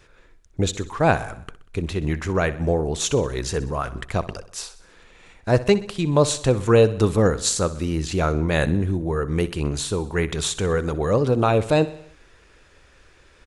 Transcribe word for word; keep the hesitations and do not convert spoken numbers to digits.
Mister Crabbe continued to write moral stories in rhymed couplets. I think he must have read the verse of these young men who were making so great a stir in the world, and I fancy